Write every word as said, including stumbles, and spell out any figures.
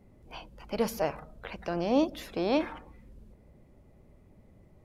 네, 다 내렸어요. 그랬더니 줄이